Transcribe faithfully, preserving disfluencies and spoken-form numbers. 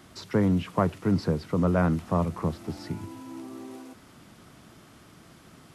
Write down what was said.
strange white princess from a land far across the sea.